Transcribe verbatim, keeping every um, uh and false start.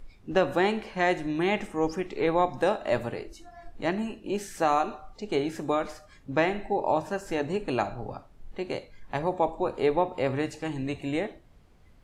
The bank has made profit above the average, यानी इस साल, ठीक है, इस वर्ष बैंक को औसत से अधिक लाभ हुआ। ठीक है, आई होप आपको एबव एवरेज का हिंदी क्लियर